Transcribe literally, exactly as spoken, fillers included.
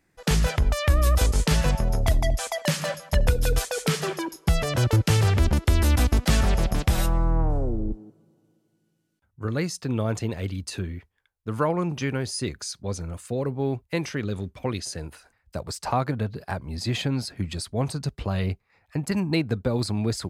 Released in nineteen eighty-two, the Roland Juno six was an affordable, entry-level polysynth that was targeted at musicians who just wanted to play and didn't need the bells and whistles